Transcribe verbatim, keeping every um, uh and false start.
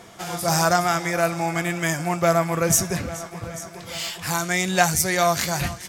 و حرم امیرالمومنین مهمون برامون رسیده. همه این لحظه آخر